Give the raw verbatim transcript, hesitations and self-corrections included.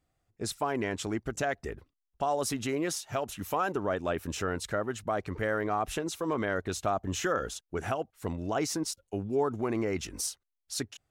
is financially protected. Policy Genius helps you find the right life insurance coverage by comparing options from America's top insurers with help from licensed, award-winning agents. Secure